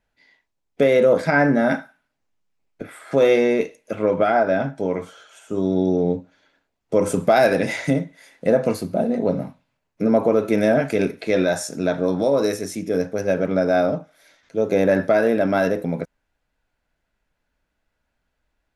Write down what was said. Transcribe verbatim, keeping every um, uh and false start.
pero Hannah fue robada por su, por su padre. ¿Era por su padre? Bueno, no me acuerdo quién era, que, que las, la robó de ese sitio después de haberla dado. Creo que era el padre y la madre, como que